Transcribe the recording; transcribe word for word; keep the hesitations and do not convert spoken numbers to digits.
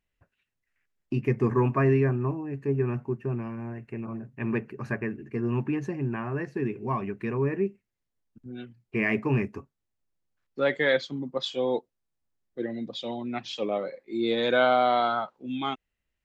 Y que tú rompas y digas, no, es que yo no escucho nada, es que no, no", en vez, que- o sea, que, que tú no pienses en nada de eso y digas, wow, yo quiero ver y- Ujú. qué hay con esto. ¿Sabes que eso me pasó, pero me pasó una sola vez? Y era un man